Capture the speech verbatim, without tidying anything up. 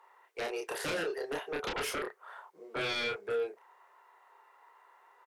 يعني تخيل ان احنا كبشر ب... ب...